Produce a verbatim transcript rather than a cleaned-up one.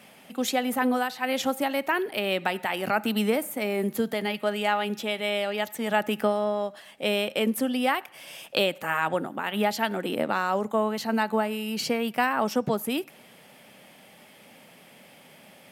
Ikusi ahal izango da sare sozialetan, e, baita irrati bidez, e, entzuten nahiko dia baintxe ere Oiartzun irratiko e, entzuliak, eta, bueno, ba, egia esan hori, e, ba, aurko esandakoa iseika oso pozik.